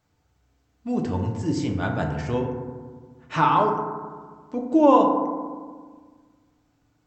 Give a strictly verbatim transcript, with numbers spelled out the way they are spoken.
牧童自信满满的说：“好，不过……